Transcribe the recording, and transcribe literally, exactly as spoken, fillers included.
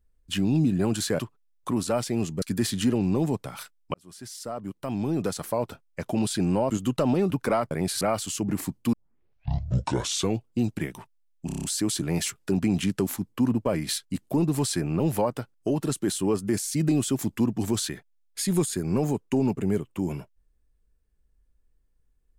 de um milhão de cearenses cruzassem os braços que decidiram não votar. Mas você sabe o tamanho dessa falta? É como se nós do tamanho do cráter em braços sobre o futuro. Educação e emprego. O seu silêncio também dita o futuro do país. E quando você não vota, outras pessoas decidem o seu futuro por você. Se você não votou no primeiro turno,